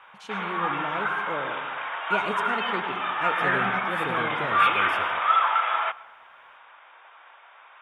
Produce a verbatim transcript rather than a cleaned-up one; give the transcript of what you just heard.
Watching you in life, or yeah, it's kind of creepy. I, I don't have to live in the